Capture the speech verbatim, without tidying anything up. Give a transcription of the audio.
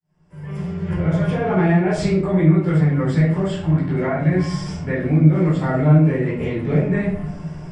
A las ocho de la mañana, cinco minutos en los ecos culturales del mundo nos hablan de El Duende